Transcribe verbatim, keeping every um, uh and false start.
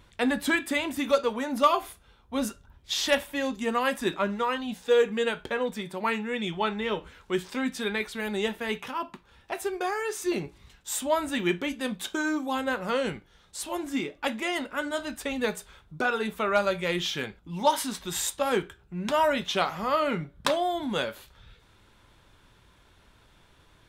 And the two teams he got the wins off was Sheffield United, a ninety-third minute penalty to Wayne Rooney, one nil. We're through to the next round of the F A Cup. That's embarrassing. Swansea, we beat them two one at home. Swansea, again, another team that's battling for relegation. Losses to Stoke, Norwich at home, Bournemouth.